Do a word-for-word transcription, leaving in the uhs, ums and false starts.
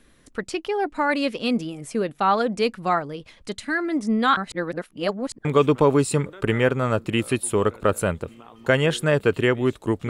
A particular party of Indians who had followed Dick Varley determined not to... В этом году повысим примерно на тридцать-сорок процентов. Конечно, это требует крупных